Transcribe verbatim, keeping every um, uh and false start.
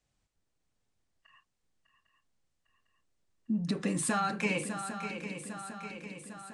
Yo pensaba que,